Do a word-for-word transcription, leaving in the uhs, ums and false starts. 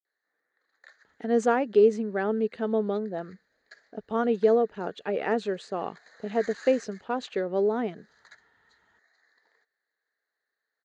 And as I, gazing round me, come among them, upon a yellow pouch I azure saw, that had the face and posture of a lion.